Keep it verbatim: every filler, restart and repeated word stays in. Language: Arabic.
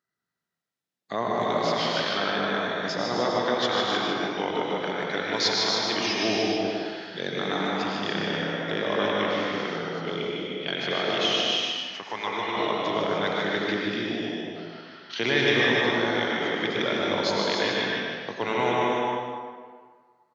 آه، لأ صح، يعني بس أنا بقى ما كانش عندي الموضوع ده، يعني كانت مصر بتاخدني بالشهور، لإن أنا عندي ليّا قرايبي في في ال يعني في العريش، فكنا بنروح نقضّي بقى هناك حاجات كتير وخلاني بقى وكده في بيت الأهل أصلًا هناك، فكنا نقعد